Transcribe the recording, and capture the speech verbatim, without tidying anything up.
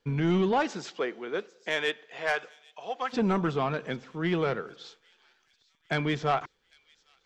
new license plate with it, and it had a whole bunch of numbers on it and three letters. And we thought,